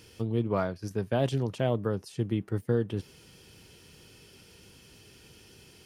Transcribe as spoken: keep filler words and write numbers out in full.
midwives is that vaginal childbirth should be preferred to